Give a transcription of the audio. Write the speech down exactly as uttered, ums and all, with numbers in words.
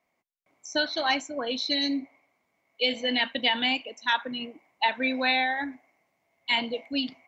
Social isolation is an epidemic. It's happening everywhere. And if we